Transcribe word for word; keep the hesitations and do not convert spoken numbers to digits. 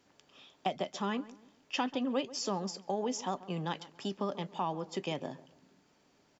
At that time, chanting red songs always helped unite people and power together.